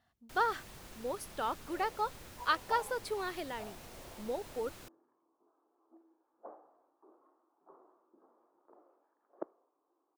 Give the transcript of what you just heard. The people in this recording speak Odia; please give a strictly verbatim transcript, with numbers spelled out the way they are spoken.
ବାଃ, ମୋ ଷ୍ଟକ୍ ଗୁଡ଼ାକ ଆକାଶ ଛୁଆଁ ହେଲାଣି! ମୋ ପୋର୍ଟ